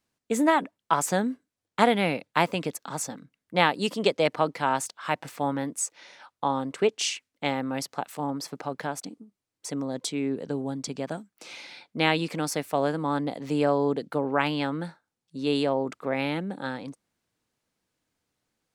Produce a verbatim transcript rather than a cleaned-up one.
Isn't that awesome? I don't know. I think it's awesome. Now, you can get their podcast, High Performance, on Twitch and most platforms for podcasting, similar to the one together. Now, you can also follow them on the old Graham, ye old Graham, uh,